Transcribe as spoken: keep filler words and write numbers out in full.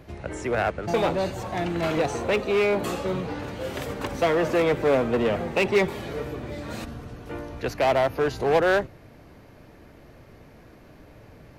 Let's see what happens. So much. And, uh, yes, thank you. Sorry, we're just doing it for a video. Thank you. Just got our first order.